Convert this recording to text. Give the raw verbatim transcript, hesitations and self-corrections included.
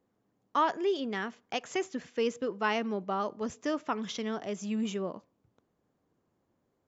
Oddly enough, access to Facebook via mobile was still functional as usual